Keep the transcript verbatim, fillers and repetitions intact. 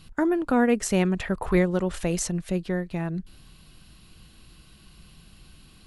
Ermengarde examined her queer little face and figure again.